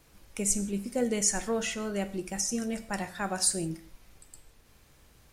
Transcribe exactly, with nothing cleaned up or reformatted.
que simplifica el desarrollo de aplicaciones para Java Swing.